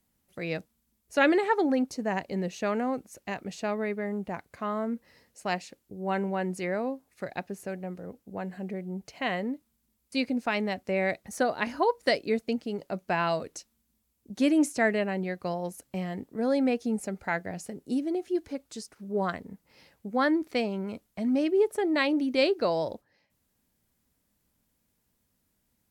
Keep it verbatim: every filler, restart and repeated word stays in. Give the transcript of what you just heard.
for you. So I'm going to have a link to that in the show notes at michellerayburn.com slash 110 for episode number one hundred ten. So you can find that there. So I hope that you're thinking about getting started on your goals and really making some progress. And even if you pick just one, one thing, and maybe it's a ninety day goal,